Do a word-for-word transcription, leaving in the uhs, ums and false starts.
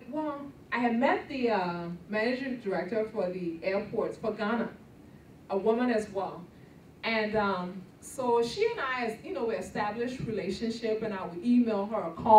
Well, I had met the uh, managing director for the airports for Ghana, a woman as well. And um, so she and I, you know, we established relationship, and I would email her or call